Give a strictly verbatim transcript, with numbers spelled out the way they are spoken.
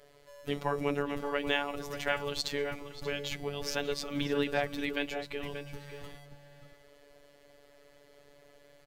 The important one to remember right now is the Traveler's Tomb, which will send us immediately back to the Adventurers Guild.